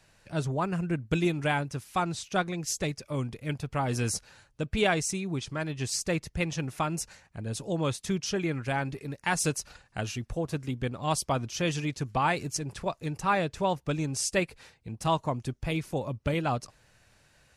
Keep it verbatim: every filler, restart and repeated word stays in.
as one hundred billion rand to fund struggling state-owned enterprises. The P I C, which manages state pension funds and has almost two trillion rand in assets, has reportedly been asked by the Treasury to buy its ent- entire twelve billion stake in Telkom to pay for a bailout.